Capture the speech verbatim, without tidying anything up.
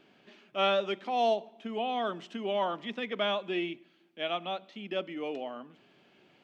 Uh, the call to arms, to arms. You think about the, and I'm not T W O arms,